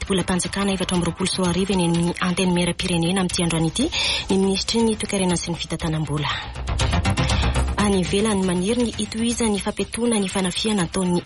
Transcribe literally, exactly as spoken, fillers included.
Vola panjakana efatra amby roapolo sy roa arivo eny amin'ny anteny mera-pirenena amin'ity androany ity ny ministry ny toekarena sy ny fitantanam-bola. Any ivelany maniry ny hitohizany fampetona ny fanafiana ataon'ny